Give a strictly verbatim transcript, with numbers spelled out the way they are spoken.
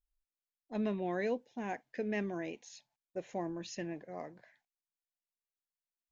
A memorial plaque commemorates the former synagogue.